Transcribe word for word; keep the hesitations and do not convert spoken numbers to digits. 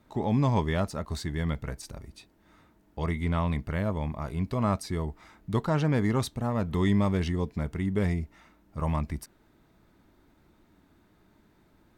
ku omnoho viac, ako si vieme predstaviť. Originálnym prejavom a intonáciou dokážeme vyrozprávať dojímavé životné príbehy, romantické